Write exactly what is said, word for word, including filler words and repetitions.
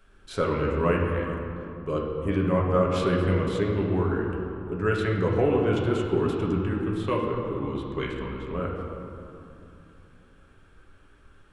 sat on his right hand, but he did not vouchsafe him a single word, addressing the whole of his discourse to the Duke of Suffolk, who was placed on his left.